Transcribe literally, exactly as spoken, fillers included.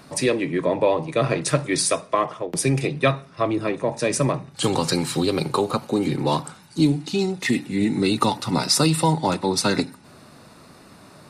之音粵語廣播，而家係七月十八號星期一，下面係國際新聞。中國政府一名高級官員話，要堅決與美國同埋西方外部勢力